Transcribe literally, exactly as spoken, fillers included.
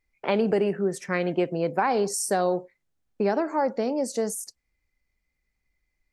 anybody who is trying to give me advice. So the other hard thing is just